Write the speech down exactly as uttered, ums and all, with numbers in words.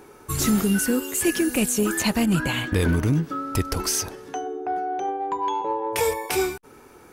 중금속 세균까지 잡아내다. 뇌물은 디톡스.